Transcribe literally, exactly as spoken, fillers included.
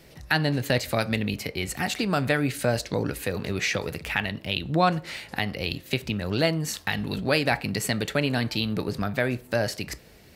And then the thirty-five millimeter is actually my very first roll of film. It was shot with a Canon A one and a fifty millimeter lens and was way back in December twenty nineteen, but was my very first experience